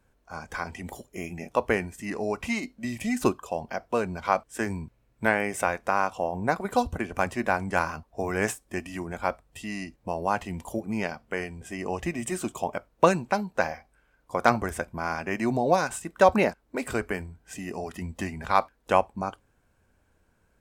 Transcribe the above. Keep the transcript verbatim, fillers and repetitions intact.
ทางทีมคุกเองเนี่ยก็เป็น ซี อี โอ ที่ดีที่สุดของ Apple นะครับซึ่งในสายตาของนักวิเคราะห์ผลิตภัณฑ์ชื่อดังอย่างโฮเรซ เดดิลนะครับที่มองว่าทีมคุกเนี่ยเป็น ซี อี โอ ที่ดีที่สุดของ Apple ตั้งแต่ก่อตั้งบริษัทมาเดดิลมองว่าสตีฟ จ็อบส์เนี่ยไม่เคยเป็น ซี อี โอ จริงๆนะครับจ็อบส์มัก